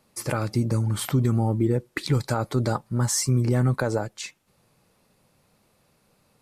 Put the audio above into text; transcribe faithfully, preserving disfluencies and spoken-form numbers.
registrati da uno studio mobile pilotato da Massimiliano Casacci.